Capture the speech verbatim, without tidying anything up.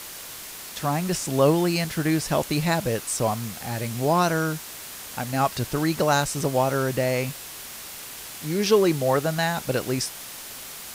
trying to slowly introduce healthy habits. So I'm adding water. I'm now up to three glasses of water a day. Usually more than that, but at least